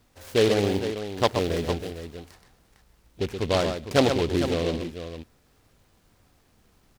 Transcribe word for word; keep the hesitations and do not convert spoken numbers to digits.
saline coupling agent, which provides chemical adhesion on them.